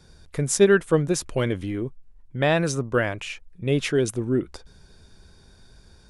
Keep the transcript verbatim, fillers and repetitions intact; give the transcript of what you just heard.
Considered from this point of view, man is the branch, nature is the root.